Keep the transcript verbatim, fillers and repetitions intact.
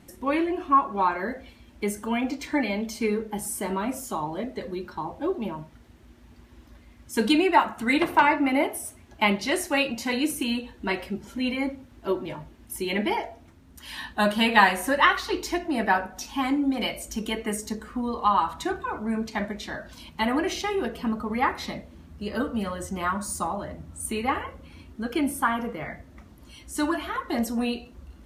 Boiling hot water is going to turn into a semi-solid that we call oatmeal. So give me about three to five minutes and just wait until you see my completed oatmeal. See you in a bit. Okay guys, so it actually took me about ten minutes to get this to cool off to about room temperature. And I want to show you a chemical reaction. The oatmeal is now solid. See that? Look inside of there. So what happens when we